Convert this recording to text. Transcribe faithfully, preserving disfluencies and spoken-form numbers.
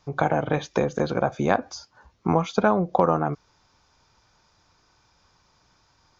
encara restes d'esgrafiats, mostra un coronament.